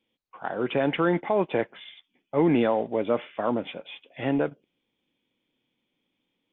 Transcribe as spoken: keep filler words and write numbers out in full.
Prior to entering politics, O'Neill was a pharmacist and a